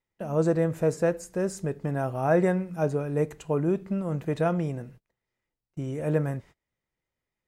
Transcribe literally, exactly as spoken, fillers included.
Außerdem versetzt es mit Mineralien, also Elektrolyten und Vitaminen. Die Elemente